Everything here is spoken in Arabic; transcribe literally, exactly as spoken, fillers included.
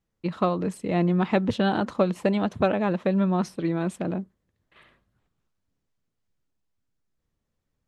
خالص يعني، ما احبش ان انا ادخل السينما اتفرج على فيلم مصري مثلا.